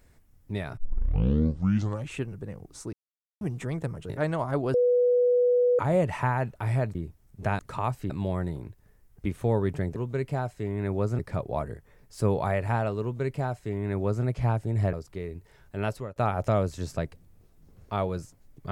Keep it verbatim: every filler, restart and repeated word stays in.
Yeah. Reason I shouldn't have been able to sleep. I didn't drink that much. Like, I know I was. I had had I had that coffee that morning before we drank a little bit of caffeine. It wasn't a cut water. So I had had a little bit of caffeine. It wasn't a caffeine head I was getting. And that's what I thought. I thought it was just like I was